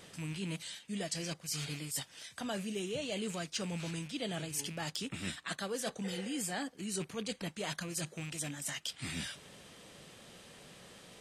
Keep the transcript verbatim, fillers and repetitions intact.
mwingine yule ataweza kuziendeleza, kama vile yeye alivyoachiwa mambo mengine na Rais Kibaki mm-hmm. akaweza kumaliza hizo project na pia akaweza kuongeza na zake. Mm-hmm.